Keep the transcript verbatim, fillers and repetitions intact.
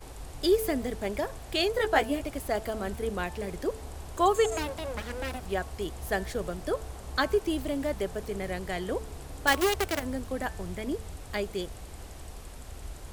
ఈ సందర్భంగా కేంద్ర పర్యాటక శాఖ మంత్రి మాట్లాడుతూ, కోవిడ్ నైన్టీన్ మహమ్మారి వ్యాప్తి సంక్షోభంతో అతి తీవ్రంగా దెబ్బతిన్న రంగాల్లో పర్యాటక రంగం కూడా ఉందని, అయితే